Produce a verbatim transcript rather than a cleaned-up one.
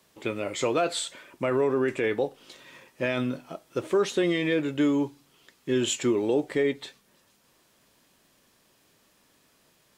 in there. So that's my rotary table, and the first thing you need to do is to locate